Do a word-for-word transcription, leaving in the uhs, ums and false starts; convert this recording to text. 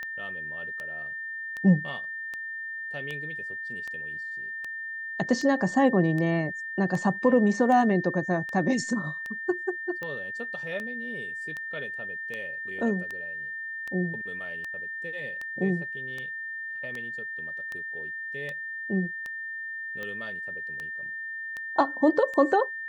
ラーメンもあるから、うん、まあタイミング見てそっちにしてもいいし。私なんか最後にね、なんか札幌味噌ラーメンとかさ食べそう。そうだね。ちょっと早めにスープカレー食べて、夕方ぐらいに、うん、混む前に食べて、で、うん、先に早めにちょっとまた空港行って、うん、乗る前に食べてもいいかも。あ、本当？本当？